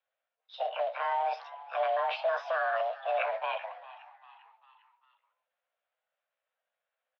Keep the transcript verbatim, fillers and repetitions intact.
She composed an emotional song in her bedroom.